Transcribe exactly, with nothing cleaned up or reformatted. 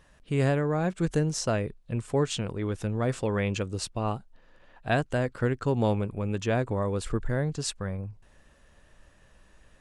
He had arrived within sight, and fortunately within rifle range of the spot, at that critical moment when the jaguar was preparing to spring.